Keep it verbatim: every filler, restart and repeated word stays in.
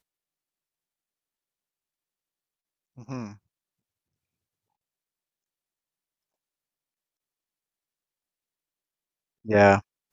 Hmm. Yeah.